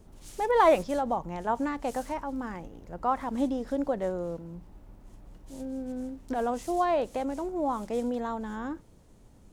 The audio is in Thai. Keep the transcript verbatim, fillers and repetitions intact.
ไม่เป็นไรอย่างที่เราบอกไงรอบหน้าแกก็แค่เอาใหม่แล้วก็ทำให้ดีขึ้นกว่าเดิมเดี๋ยวเราช่วยแกไม่ต้องห่วงแกยังมีเรานะ